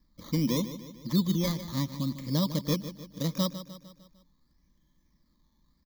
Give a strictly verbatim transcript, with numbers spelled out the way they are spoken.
ᱥᱩᱱᱫᱚ ᱡᱩᱜᱽ ᱨᱮᱭᱟᱜ ᱴᱷᱟᱶ ᱠᱷᱚᱱ ᱴᱷᱮᱞᱟᱣ ᱠᱟᱛᱮ ᱨᱟᱠᱟᱵ